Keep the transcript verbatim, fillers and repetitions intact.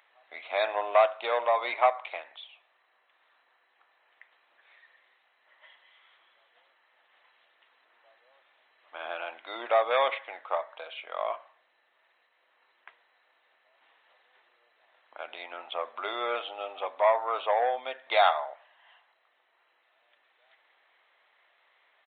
Ik heb nog laat geld dat ik heb kent. We hebben een goede welkenkrop dit jaar. We dienen onze blues en onze bouwers al met gauw.